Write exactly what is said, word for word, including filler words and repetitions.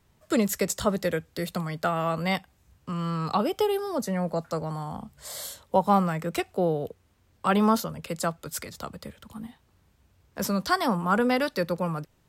ップにつけて食べてるっていう人もいたね。うん、揚げてる芋餅に多かったかな、わかんないけど結構ありましたね。ケチャップつけて食べてるとかね。その種を丸めるっていうところまで